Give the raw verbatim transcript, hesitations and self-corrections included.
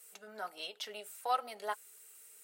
liczby mnogiej, czyli w formie dla